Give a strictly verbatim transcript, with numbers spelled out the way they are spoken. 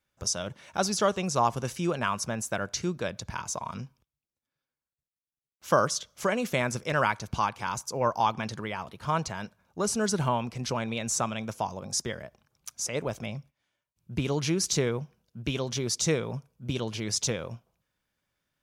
episode as we start things off with a few announcements that are too good to pass on. First, for any fans of interactive podcasts or augmented reality content, listeners at home can join me in summoning the following spirit. Say it with me. Beetlejuice two, Beetlejuice two, Beetlejuice two.